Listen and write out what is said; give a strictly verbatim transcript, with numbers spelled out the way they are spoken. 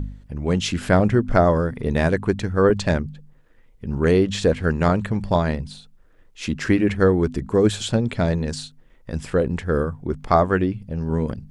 And when she found her power inadequate to her attempt, enraged at her noncompliance, she treated her with the grossest unkindness and threatened her with poverty and ruin.